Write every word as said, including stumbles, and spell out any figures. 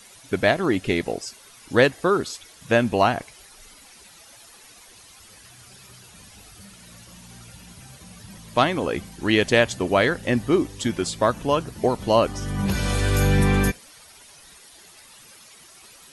The battery cables. Red first, then black. Finally, reattach the wire and boot to the spark plug or plugs.